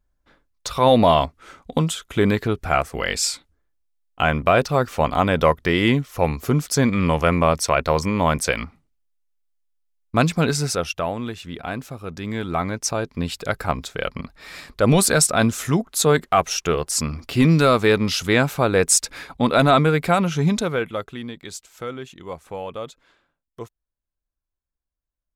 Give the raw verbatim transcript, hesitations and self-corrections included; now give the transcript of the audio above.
Trauma und Clinical Pathways. Ein Beitrag von anedoc punkt de vom fünfzehnten November zweitausendneunzehn. Manchmal ist es erstaunlich, wie einfache Dinge lange Zeit nicht erkannt werden. Da muss erst ein Flugzeug abstürzen, Kinder werden schwer verletzt und eine amerikanische Hinterwäldlerklinik ist völlig überfordert,